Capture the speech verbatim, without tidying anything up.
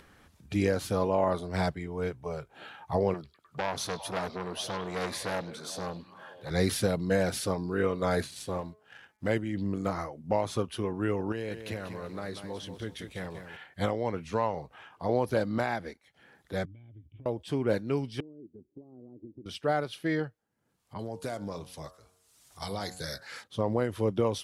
D S L Rs I'm happy with, but I want to boss up to like one of Sony A sevens or something. An A seven S, something real nice, some maybe even not boss up to a real red, red camera, camera, a nice, nice motion, motion picture, picture camera. camera. And I want a drone. I want that Mavic, that Mavic Pro two, that new joint that fly like into the stratosphere. I want that motherfucker. I like that. So I'm waiting for adult